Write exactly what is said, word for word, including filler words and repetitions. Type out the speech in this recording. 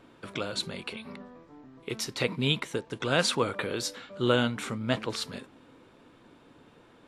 of glass making. It's a technique that the glass workers learned from metalsmiths.